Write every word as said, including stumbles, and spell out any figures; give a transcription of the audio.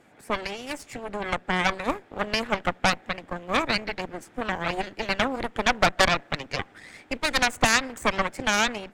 So lace சூடு உள்ள fan ஒன்னே ஹால் கப் ஆட் பண்ணிக்கோங்க. ரெண்டு டேபிள் ஸ்பூன் ஆயில் இல்லைன்னா உருக்குன்னா பட்டர் ஆட் பண்ணிக்கலாம். இப்போ இதை நான் ஸ்டாண்ட் மிக்சரில் வச்சு நான்